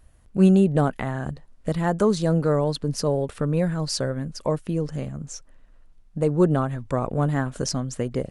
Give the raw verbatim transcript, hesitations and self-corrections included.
We need not add that had those young girls been sold for mere house servants or field hands, they would not have brought one half the sums they did.